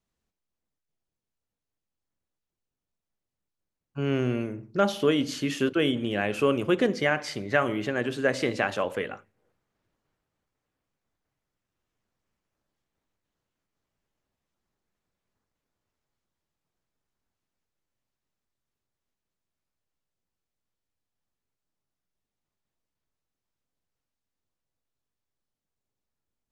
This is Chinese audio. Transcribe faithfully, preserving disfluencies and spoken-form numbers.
嗯，那所以其实对于你来说，你会更加倾向于现在就是在线下消费啦。